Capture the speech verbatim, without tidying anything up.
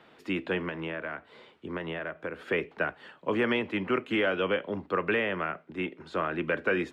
gestito in maniera, in maniera perfetta. Ovviamente in Turchia, dove un problema di insomma, libertà di